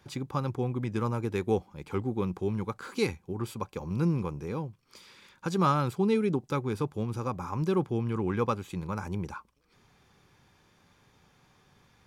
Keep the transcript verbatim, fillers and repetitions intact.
지급하는 보험금이 늘어나게 되고 결국은 보험료가 크게 오를 수밖에 없는 건데요. 하지만 손해율이 높다고 해서 보험사가 마음대로 보험료를 올려받을 수 있는 건 아닙니다.